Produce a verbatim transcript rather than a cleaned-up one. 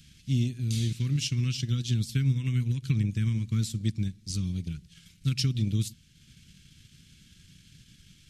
i informišemo naše građane o svemu onome, o lokalnim temama koje su bitne za ovaj grad. Znači od industrije.